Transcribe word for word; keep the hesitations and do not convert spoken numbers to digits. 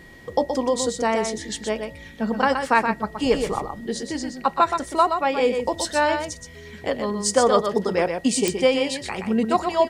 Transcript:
op te lossen tijdens het gesprek, dan gebruik ik vaak een parkeerflap. Dus het is een aparte flap waar je even opschrijft. En dan stel dat het onderwerp I C T is, kijk me nu toch niet op